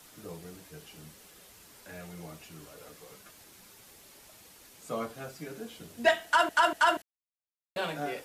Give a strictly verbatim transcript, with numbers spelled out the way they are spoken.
is over in the kitchen, and we want you to write our book. So I passed the audition. That, I'm, I'm, I'm gonna get.